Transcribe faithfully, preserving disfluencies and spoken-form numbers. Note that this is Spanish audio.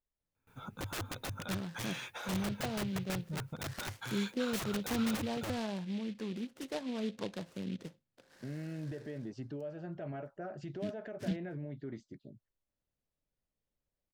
Anotado entonces. ¿Y qué? ¿Pero son playas muy turísticas o hay poca gente? Mm, depende, si tú vas a Santa Marta, si tú vas a Cartagena es muy turístico.